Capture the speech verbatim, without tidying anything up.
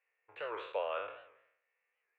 To respond,